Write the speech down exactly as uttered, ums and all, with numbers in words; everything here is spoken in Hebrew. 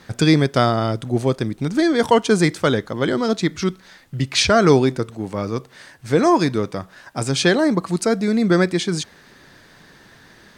להתרים את התגובות המתנדבים, ויכול להיות שזה יתפלק, אבל היא אומרת שהיא פשוט ביקשה להוריד את התגובה הזאת, ולא הורידו אותה. אז השאלה אם בקבוצת דיונים באמת יש איזה...